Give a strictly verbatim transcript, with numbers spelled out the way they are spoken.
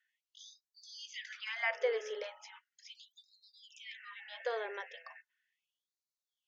y desarrolló el arte del silencio, sin ningún límite del movimiento dramático.